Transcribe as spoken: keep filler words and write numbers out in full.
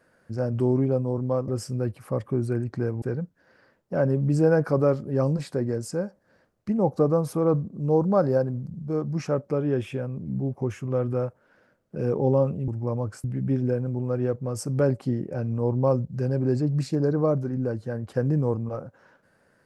Yani doğruyla normal arasındaki farkı özellikle derim. Yani bize ne kadar yanlış da gelse bir noktadan sonra normal, yani bö- bu şartları yaşayan, bu koşullarda e, olan vurgulamak istedim. Birilerinin bunları yapması belki yani normal denebilecek bir şeyleri vardır illa ki, yani kendi normla